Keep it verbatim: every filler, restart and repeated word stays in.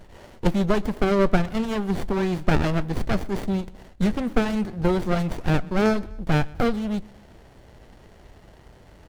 If you'd like to follow up on any of the stories that I have discussed this week, you can find those links at blog dot l g b t